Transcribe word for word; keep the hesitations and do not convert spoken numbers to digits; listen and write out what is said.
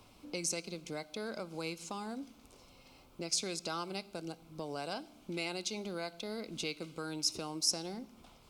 Executive Director of Wave Farm. Next to her is Dominic Boletta, Managing Director, Jacob Burns Film Center.